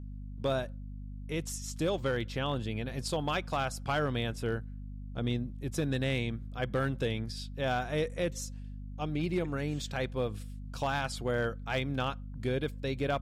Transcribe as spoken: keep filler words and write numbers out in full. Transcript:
but it's still very challenging. And, and so my class, Pyromancer, I mean, it's in the name. I burn things. Yeah, it, it's a medium range type of class where I'm not good if they get up